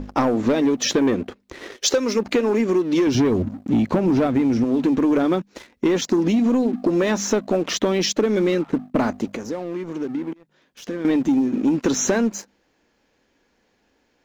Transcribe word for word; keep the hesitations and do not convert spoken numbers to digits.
ao Velho Testamento. Estamos no pequeno livro de Ageu e, como já vimos no último programa, este livro começa com questões extremamente práticas. É um livro da Bíblia extremamente interessante